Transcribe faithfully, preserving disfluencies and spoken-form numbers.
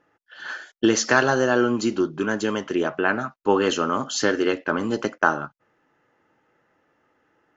L'escala de la longitud d'una geometria plana pogués o no ser directament detectada.